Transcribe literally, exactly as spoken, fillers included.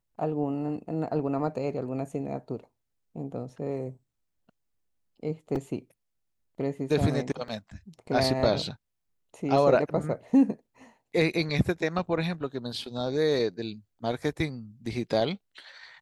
algún, en alguna materia, alguna asignatura. Entonces, este sí, precisamente. Definitivamente, así Claro, pasa. sí, Ahora, suele mm, pasar. e- en este tema, por ejemplo, que mencionaba de- del marketing digital,